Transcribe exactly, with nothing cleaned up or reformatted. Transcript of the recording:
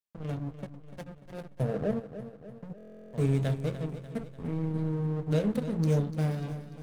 làm khổ thì đã thấy anh khách đến rất là nhiều và